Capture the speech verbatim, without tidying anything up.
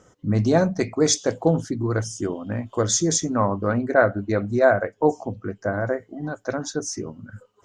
Mediante questa configurazione, qualsiasi nodo è in grado di avviare o completare una transazione.